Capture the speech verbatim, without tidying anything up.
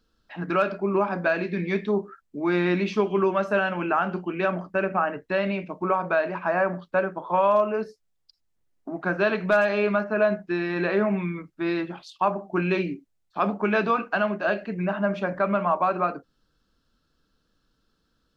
احنا دلوقتي كل واحد بقى ليه دنيته وليه شغله مثلا، واللي عنده كلية مختلفة عن التاني، فكل واحد بقى ليه حياة مختلفة خالص. وكذلك بقى ايه مثلا تلاقيهم في اصحاب الكلية. اصحاب الكلية دول انا متأكد ان احنا مش هنكمل مع بعض بعد